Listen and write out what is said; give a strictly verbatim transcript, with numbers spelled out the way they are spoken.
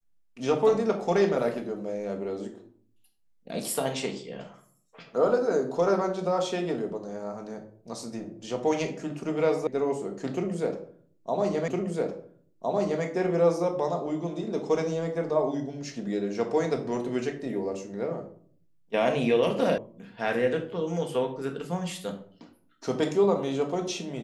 Japonya değil de Kore'yi merak ediyorum ben ya birazcık. Ya ikisi aynı şey ya. Öyle de Kore bence daha şey geliyor bana ya hani nasıl diyeyim. Japonya kültürü biraz da olsun. Kültürü güzel. Ama yemek kültürü güzel. Ama yemekleri biraz da bana uygun değil de Kore'nin yemekleri daha uygunmuş gibi geliyor. Japonya'da börtü böcek de yiyorlar çünkü değil mi? Yani yiyorlar da her yerde tohum o sokak lezzetleri falan işte. Köpek yiyorlar mı? Japonya Çin mi?